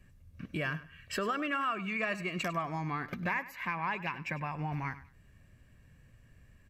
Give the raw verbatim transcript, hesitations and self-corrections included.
Yeah. So let me know how you guys get in trouble at Walmart. That's how I got in trouble at Walmart.